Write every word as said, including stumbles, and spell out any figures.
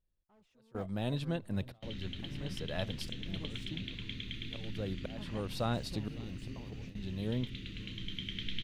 of Management in the College of Business at Athens State University. He holds a Bachelor of Science degree in Chemical Engineering